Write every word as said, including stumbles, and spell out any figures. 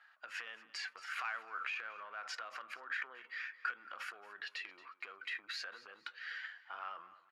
event with fireworks show and all that stuff. Unfortunately, couldn't afford to go to said event. Um,